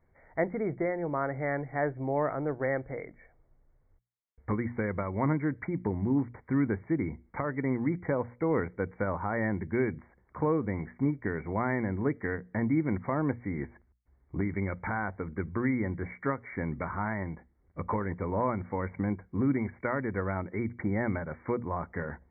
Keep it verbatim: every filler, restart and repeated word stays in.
N T D's Daniel Monahan has more on the rampage. Police say about one hundred people moved through the city, targeting retail stores that sell high-end goods, clothing, sneakers, wine and liquor, and even pharmacies, leaving a path of debris and destruction behind. According to law enforcement, looting started around eight p.m. at a Foot Locker.